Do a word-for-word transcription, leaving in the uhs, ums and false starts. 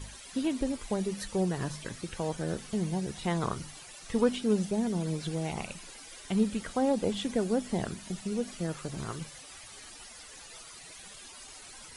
He had been appointed schoolmaster, he told her, in another town, to which he was then on his way, and he declared they should go with him, and he would care for them.